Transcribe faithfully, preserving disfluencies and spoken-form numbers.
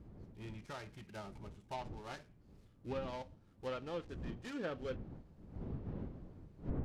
And you try and keep it down as much as possible, right? Well, what I've noticed is you do have wet